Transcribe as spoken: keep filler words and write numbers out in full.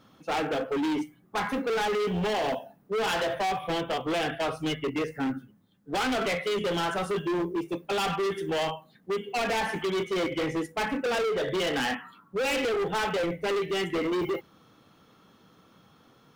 the police, particularly more who are the forefront of law enforcement in this country. One of the things they must also do is to collaborate more with other security agencies, particularly the B N I, where they will have the intelligence they need